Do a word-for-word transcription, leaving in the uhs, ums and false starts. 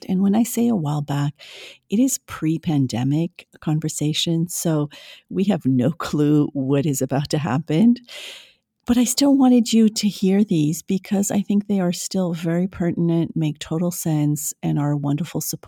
And when I say a while back, it is pre-pandemic conversation, so we have no clue what is about to happen. But I still wanted you to hear these because I think they are still very pertinent, make total sense, and are a wonderful support